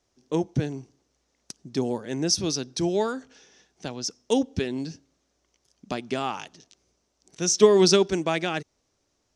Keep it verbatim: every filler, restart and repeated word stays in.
open door. And this was a door that was opened by God. This door was opened by God.